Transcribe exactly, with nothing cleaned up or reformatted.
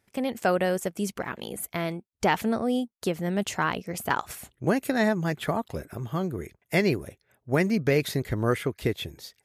at photos of these brownies and definitely give them a try yourself. When can I have my chocolate? I'm hungry. Anyway, Wendy bakes in commercial kitchens.